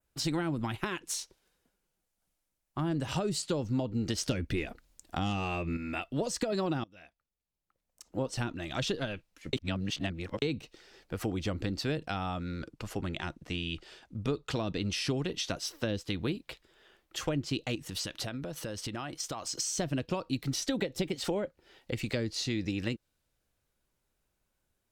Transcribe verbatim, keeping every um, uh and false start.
dancing around with my hats. I'm the host of Modern Dystopia. Um, what's going on out there? What's happening? I should, uh, I'm just naming a gig before we jump into it. Um, performing at the book club in Shoreditch. That's Thursday week, twenty-eighth of September, Thursday night. Starts at seven o'clock. You can still get tickets for it if you go to the link